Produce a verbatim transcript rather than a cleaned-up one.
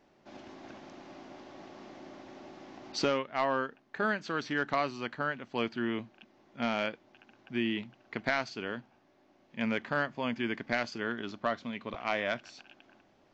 So our current source here causes a current to flow through uh, the capacitor, and the current flowing through the capacitor is approximately equal to I X.